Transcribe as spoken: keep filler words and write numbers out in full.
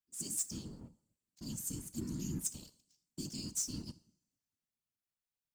existing places in the landscape. They go to